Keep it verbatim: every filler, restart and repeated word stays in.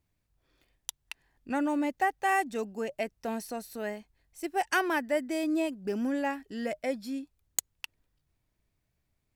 Nɔnɔmetata dzogoe etɔ̃ sɔsɔe si ƒe amadede nye gbemu la le edzi.